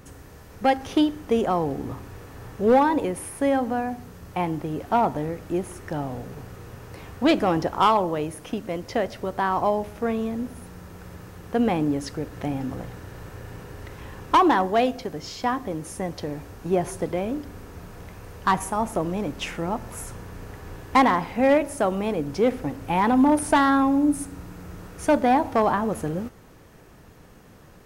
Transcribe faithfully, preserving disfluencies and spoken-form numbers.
but keep the old. One is silver and the other is gold. We're going to always keep in touch with our old friends, the Manuscript family. On my way to the shopping center yesterday, I saw so many trucks and I heard so many different animal sounds, so therefore I was a little